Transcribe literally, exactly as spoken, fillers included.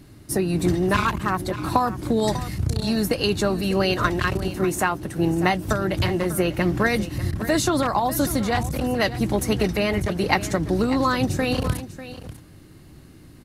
So you do not have to carpool, use the H O V lane on ninety-three South between Medford and the Zakim Bridge. Officials are also suggesting that people take advantage of the extra Blue Line train